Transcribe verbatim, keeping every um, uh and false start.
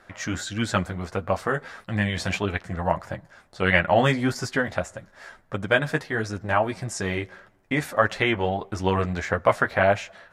choose to do something with that buffer, and then you're essentially evicting the wrong thing. So again, only use this during testing. But the benefit here is that now we can say, if our table is loaded in the shared buffer cache,